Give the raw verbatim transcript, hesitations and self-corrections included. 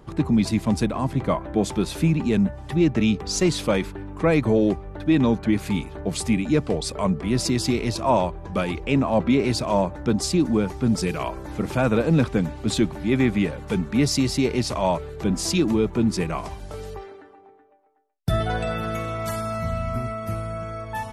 Die Kommissie van Suid-Afrika, posbus vier een twee drie ses vyf, Craig Hall twee nul twee vier of stuur 'n e-pos aan b c c s a by n a b s a punt co punt z a. Vir verdere inligting besoek w w w punt b c c s a punt co punt z a.